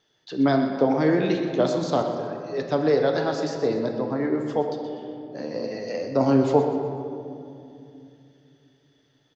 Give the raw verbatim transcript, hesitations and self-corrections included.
Men de har ju lyckats som sagt etablera det här systemet. De har ju fått, eh, de har ju fått